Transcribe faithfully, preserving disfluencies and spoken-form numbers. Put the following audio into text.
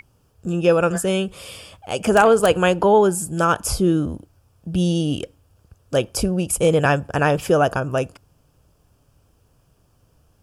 You get what I'm saying? Because I was like, my goal is not to be like two weeks in and I and I feel like I'm like